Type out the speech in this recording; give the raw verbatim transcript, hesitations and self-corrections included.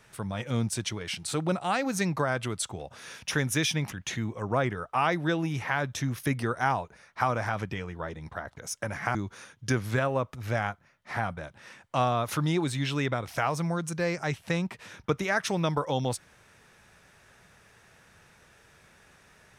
from my own situation. So when I was in graduate school, transitioning through to a writer, I really had to figure out how to have a daily writing practice and how to develop that habit. Uh, for me, it was usually about a thousand words a day, I think, but the actual number almost